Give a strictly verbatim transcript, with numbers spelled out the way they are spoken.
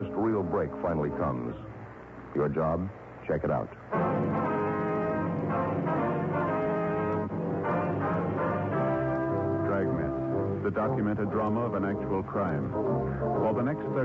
The real break finally comes. Your job? Check it out. Dragnet, the documented drama of an actual crime. For the next